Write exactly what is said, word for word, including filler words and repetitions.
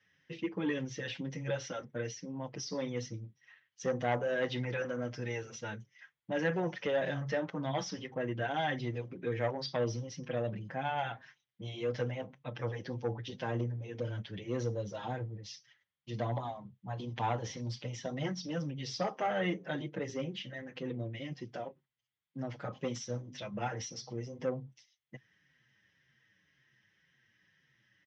e fico olhando, assim, acho muito engraçado, parece uma pessoinha, assim, sentada admirando a natureza, sabe? Mas é bom, porque é é um tempo nosso de qualidade, eu, eu jogo uns pauzinhos, assim, para ela brincar, e eu também ap- aproveito um pouco de estar ali no meio da natureza, das árvores, de dar uma, uma limpada, assim, nos pensamentos mesmo, de só estar ali presente, né, naquele momento e tal, não ficar pensando em trabalho, essas coisas, então